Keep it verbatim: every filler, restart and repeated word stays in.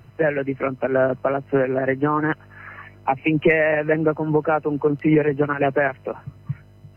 appello di fronte al Palazzo della Regione affinché venga convocato un consiglio regionale aperto.